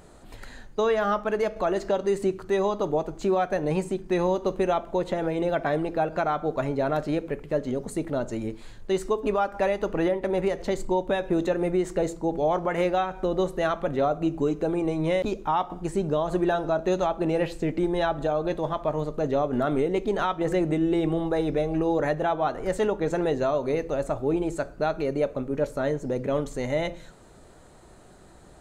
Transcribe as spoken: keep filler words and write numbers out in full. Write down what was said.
तो यहाँ पर यदि आप कॉलेज करते ही सीखते हो तो बहुत अच्छी बात है, नहीं सीखते हो तो फिर आपको छः महीने का टाइम निकाल कर आपको कहीं जाना चाहिए, प्रैक्टिकल चीज़ों को सीखना चाहिए। तो स्कोप की बात करें तो प्रेजेंट में भी अच्छा स्कोप है, फ्यूचर में भी इसका स्कोप और बढ़ेगा। तो दोस्त यहाँ पर जॉब की कोई कमी नहीं है कि आप किसी गाँव से बिलोंग करते हो तो आपके नियरेस्ट सिटी में आप जाओगे तो वहाँ पर हो सकता है जॉब ना मिले, लेकिन आप जैसे दिल्ली, मुंबई, बेंगलोर, हैदराबाद ऐसे लोकेशन में जाओगे तो ऐसा हो ही नहीं सकता कि यदि आप कंप्यूटर साइंस बैकग्राउंड से हैं